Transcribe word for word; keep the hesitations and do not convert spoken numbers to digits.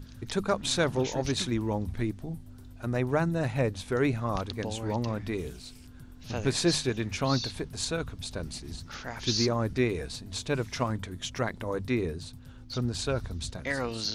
It took up several obviously wrong people, and they ran their heads very hard against wrong ideas, and persisted in trying to fit the circumstances to the ideas instead of trying to extract ideas from the circumstances. Arrows.